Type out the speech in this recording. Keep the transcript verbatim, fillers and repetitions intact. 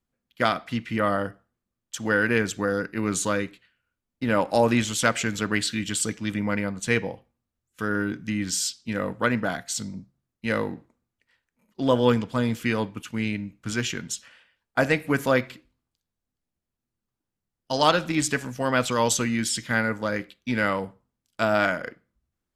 got P P R to where it is, where it was like, you know, all these receptions are basically just like leaving money on the table for these, you know, running backs and, you know, leveling the playing field between positions. I think with like a lot of these different formats are also used to kind of like, you know, uh,